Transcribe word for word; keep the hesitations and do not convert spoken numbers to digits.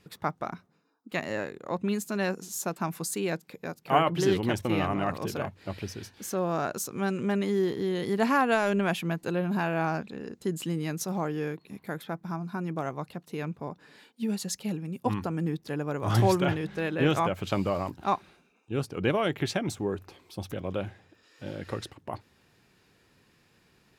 pappa. Åtminstone så att han får se att, att Kirk ja, blir kapten han är aktiv, och sådär. Ja, precis. Så, så, men men i, i, i det här universumet eller den här tidslinjen så har ju Kirks pappa, han, han ju bara var kapten på U S S Kelvin i åtta mm. minuter eller vad det var, tolv ja, minuter. Eller, just ja. det, för sen dör han. Ja. Just det, och det var ju Chris Hemsworth som spelade eh, Kirks pappa.